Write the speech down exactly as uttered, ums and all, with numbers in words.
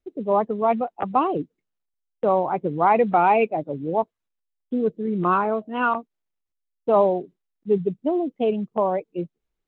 to go. I could ride a bike. So I could ride a bike. I could walk two or three miles now. So the debilitating part is